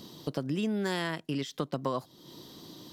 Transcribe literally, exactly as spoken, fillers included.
что-то длинное или что-то было